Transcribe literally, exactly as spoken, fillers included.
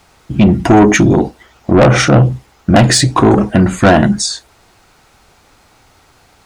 in Portugal, Russia, Mexico and France.